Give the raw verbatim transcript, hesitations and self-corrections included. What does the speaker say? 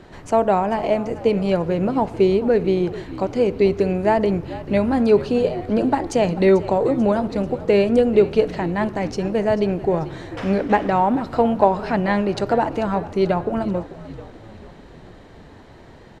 Sau đó là em sẽ tìm hiểu về mức học phí, bởi vì có thể tùy từng gia đình. Nếu mà nhiều khi những bạn trẻ đều có ước muốn học trường quốc tế nhưng điều kiện khả năng tài chính về gia đình của người bạn đó mà không có khả năng để cho các bạn theo học thì đó cũng là một